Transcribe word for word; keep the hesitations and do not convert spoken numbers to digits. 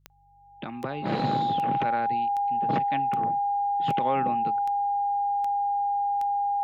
Tambai's Ferrari in the second row stalled on the